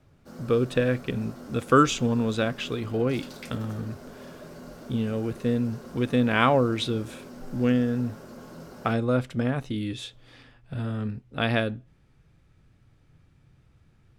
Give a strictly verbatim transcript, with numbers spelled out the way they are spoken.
Bowtech, and the first one was actually Hoyt. Um, you know, within within hours of when I left Matthews, um, I had